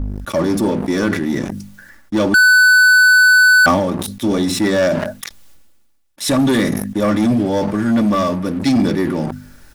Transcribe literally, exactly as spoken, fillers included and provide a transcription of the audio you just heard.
考虑做别的职业，要不然后做一些相对比较灵活不是那么稳定的这种